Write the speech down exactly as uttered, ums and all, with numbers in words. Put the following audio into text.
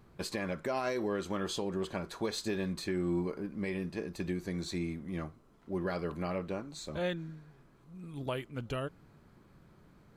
a stand-up guy, whereas Winter Soldier was kind of twisted into, made into to do things he, you know, would rather have not have done. So. And Light in the Dark.